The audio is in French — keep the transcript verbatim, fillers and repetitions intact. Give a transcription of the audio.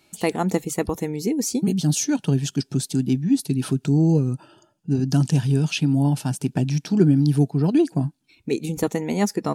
Instagram, t'as fait ça pour t'amuser aussi? Mais bien sûr, t'aurais vu ce que je postais au début, c'était des photos euh, d'intérieur chez moi, enfin c'était pas du tout le même niveau qu'aujourd'hui, quoi. Mais d'une certaine manière, ce que t'es en